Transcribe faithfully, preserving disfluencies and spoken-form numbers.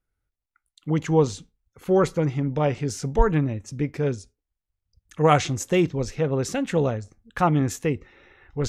which was forced on him by his subordinates because Russian state was heavily centralized, communist state was